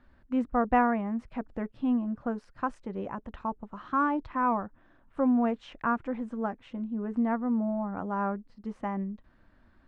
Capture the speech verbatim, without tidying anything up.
These barbarians kept their king in close custody at the top of a high tower, from which, after his election, he was never more allowed to descend.